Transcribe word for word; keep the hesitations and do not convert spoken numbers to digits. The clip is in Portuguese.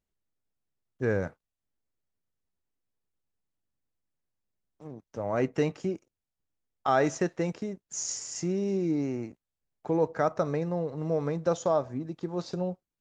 É. Então, aí tem que. Aí você tem que se colocar também num, num momento da sua vida que você não